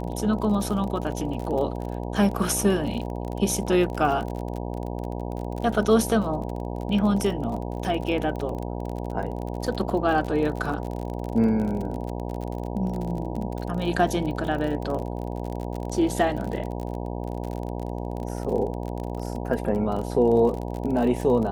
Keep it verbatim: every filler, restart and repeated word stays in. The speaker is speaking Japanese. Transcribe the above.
うちの子もその子たちにこう対抗するのに必死というか、やっぱどうしても日本人の体型だとちょっと小柄というか、うーん、アメリカ人に比べると小さいので、そう確かにまあそうなりそうな